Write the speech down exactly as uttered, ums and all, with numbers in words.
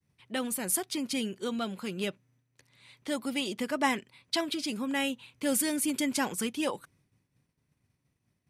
đồng sản xuất chương trình Ươm mầm khởi nghiệp. Thưa quý vị, thưa các bạn, trong chương trình hôm nay, Thiều Dương xin trân trọng giới thiệu